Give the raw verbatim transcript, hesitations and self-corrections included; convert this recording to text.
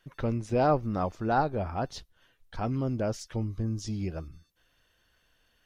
Konserven auf Lager hat, kann man das kompensieren.